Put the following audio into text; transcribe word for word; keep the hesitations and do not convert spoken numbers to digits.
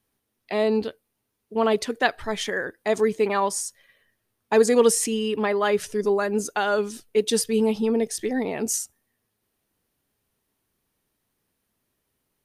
And when I took that pressure, everything else, I was able to see my life through the lens of it just being a human experience.